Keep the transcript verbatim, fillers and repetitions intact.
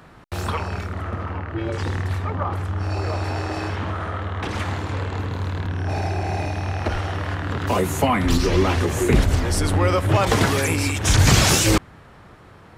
I find your lack of faith. This is where the fun begins.